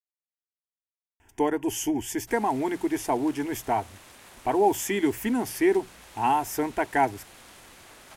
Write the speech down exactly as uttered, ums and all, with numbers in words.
Vitória do Sul, Sistema Único de Saúde no Estado. Para o auxílio financeiro à Santa Casa.